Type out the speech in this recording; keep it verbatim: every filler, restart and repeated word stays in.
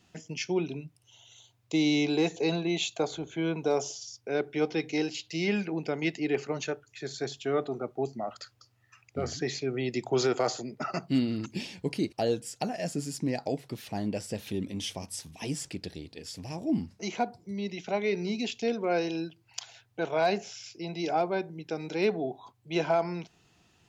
Schulden, die letztendlich dazu führen, dass äh, Piotr Geld stiehlt und damit ihre Freundschaft zerstört und kaputt macht. Das ist wie die kurze Fassung. Okay, als allererstes ist mir aufgefallen, dass der Film in Schwarz-Weiß gedreht ist. Warum? Ich habe mir die Frage nie gestellt, weil bereits in die Arbeit mit dem Drehbuch, wir haben